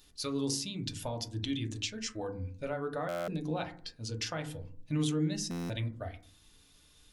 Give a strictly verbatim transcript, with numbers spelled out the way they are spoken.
so little seemed to fall to the duty of the churchwarden that I regarded neglect as a trifle, and was remiss in setting it right.